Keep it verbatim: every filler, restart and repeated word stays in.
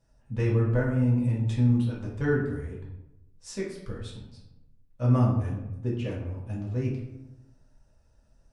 They were burying in tombs of the third grade six persons, among them the general and the lady.